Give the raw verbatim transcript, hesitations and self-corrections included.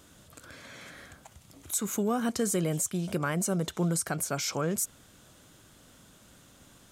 Zuvor hatte Selenskyj gemeinsam mit Bundeskanzler Scholz